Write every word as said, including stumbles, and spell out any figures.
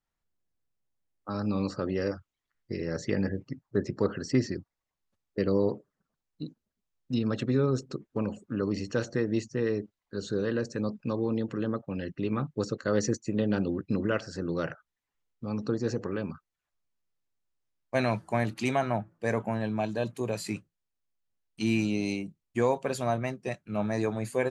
Ah, no, no sabía que hacían ese ti- ese tipo de ejercicio. Pero, y, y Machu Picchu, estu- bueno, lo visitaste, viste la ciudadela, este, no, no hubo ningún problema con el clima, puesto que a veces tienden a nub- nublarse ese lugar. No, no tuviste ese problema. Bueno, con el clima no, pero con el mal de altura sí. Y yo personalmente no me dio muy fuerte